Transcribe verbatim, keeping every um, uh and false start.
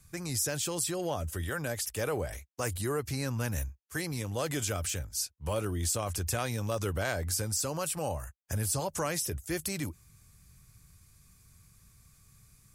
Essentials you'll want for your next getaway, like European linen, premium luggage options, buttery soft Italian leather bags, and so much more. And it's all priced at fifty to